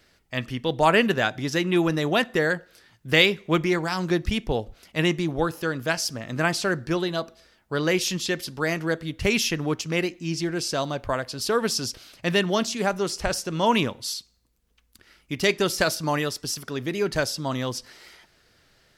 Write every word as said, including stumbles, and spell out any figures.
And people bought into that because they knew when they went there, they would be around good people and it'd be worth their investment. And then I started building up relationships, brand reputation, which made it easier to sell my products and services. And then once you have those testimonials, you take those testimonials, specifically video testimonials,